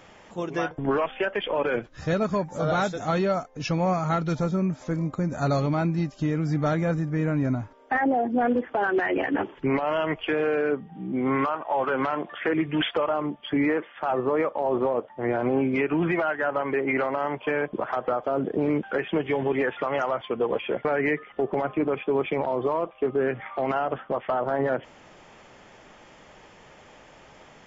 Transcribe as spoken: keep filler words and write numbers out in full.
خورده راستیتش آره. خیلی خوب. بعد آیا شما هر دوتاتون فکر میکنید علاقه‌مندید که یه روزی برگردید به ایران یا نه؟ بله من دوست دارم برگردم. منم که من آره من خیلی دوست دارم توی فضای آزاد، یعنی یه روزی برگردم به ایرانم که حداقل این اسم جمهوری اسلامی عوض شده باشه و یک حکومتی داشته باشیم آزاد که به هنر و فرهنگ